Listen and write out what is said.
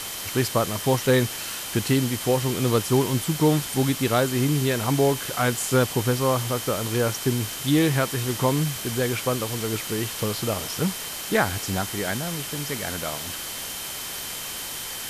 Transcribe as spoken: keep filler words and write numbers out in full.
Gesprächspartner vorstellen für Themen wie Forschung, Innovation und Zukunft. Wo geht die Reise hin hier in Hamburg als äh, Professor Doktor Andreas Tim Giel? Herzlich willkommen. Bin sehr gespannt auf unser Gespräch. Toll, dass du da bist. Ne? Ja, herzlichen Dank für die Einladung. Ich bin sehr gerne da.